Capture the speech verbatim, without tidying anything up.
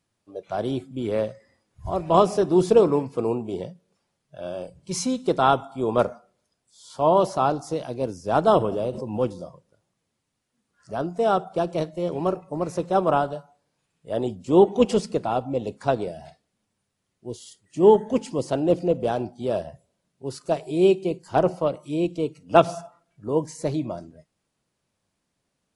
में तारीख भी है और बहुत से दूसरे उलूम फ़नून भी हैं। किसी किताब की उम्र सौ साल से अगर ज़्यादा हो जाए तो मौजज़ा होता है। जानते हैं आप क्या कहते हैं? उम्र उम्र से क्या मुराद है? यानी जो कुछ उस किताब में लिखा गया है, उस जो कुछ मुसन्निफ ने बयान किया है, उसका एक एक हर्फ और एक एक लफ्ज़ लोग सही मान रहे हैं।